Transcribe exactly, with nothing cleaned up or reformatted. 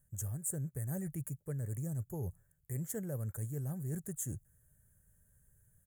Johnson penalty kick பண்ண ரெடியானப்போ டென்ஷன்ல அவன் கையெல்லாம் வேர்த்துச்சு.